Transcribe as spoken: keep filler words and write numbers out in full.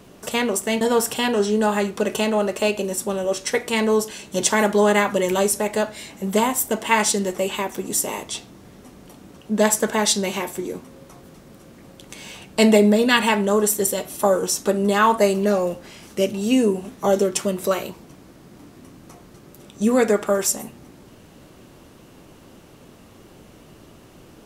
candles thing. Those candles, you know how you put a candle on the cake and it's one of those trick candles, you're trying to blow it out but it lights back up. And that's the passion that they have for you, Sag. That's the passion they have for you. And they may not have noticed this at first, but now they know that you are their twin flame. You are their person.